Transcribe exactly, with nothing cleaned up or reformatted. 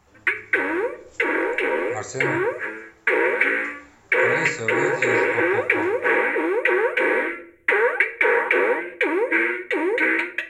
Арсена? Алиса, выйди из окна.